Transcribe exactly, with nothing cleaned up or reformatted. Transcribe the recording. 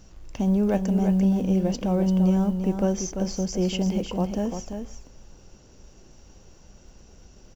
Can you recommend me a restaurant near People's Association Headquarters?